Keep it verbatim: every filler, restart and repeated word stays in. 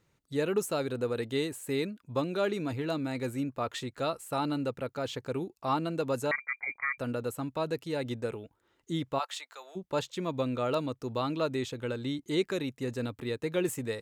ಎರಡು ಸಾವಿರದವರೆಗೆ, ಸೇನ್ ಬಂಗಾಳಿ ಮಹಿಳಾ ಮ್ಯಾಗಜೀನ್ ಪಾಕ್ಷಿಕ ಸಾನಂದ ಪ್ರಕಾಶಕರು ಆನಂದ ಬಜಾರ್ ತಂಡದ ಸಂಪಾದಕಿಯಾಗಿದ್ದರು, ಈ ಪಾಕ್ಷಿಕವು ಪಶ್ಚಿಮ ಬಂಗಾಳ ಮತ್ತು ಬಾಂಗ್ಲಾದೇಶಗಳಲ್ಲಿ ಏಕರೀತಿಯ ಜನಪ್ರಿಯತೆ ಗಳಿಸಿದೆ.